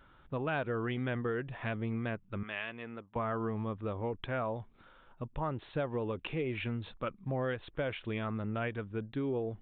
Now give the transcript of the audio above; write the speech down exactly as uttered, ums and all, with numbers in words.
The latter remembered having met the man in the barroom of the hotel upon several occasions, but more especially on the night of the duel.